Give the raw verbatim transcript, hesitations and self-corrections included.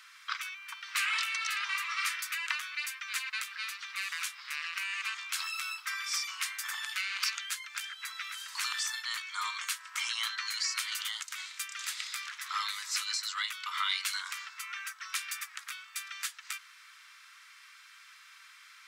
Loosened it, now I'm hand loosening it. Um, so this is right behind the